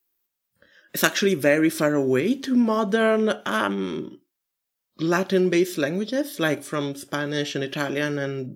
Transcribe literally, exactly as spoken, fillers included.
is actually very far away to modern um, Latin-based languages, like from Spanish and Italian and